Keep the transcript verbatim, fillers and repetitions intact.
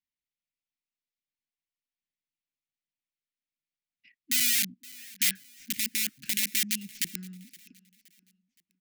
うん、うん、それが体に一番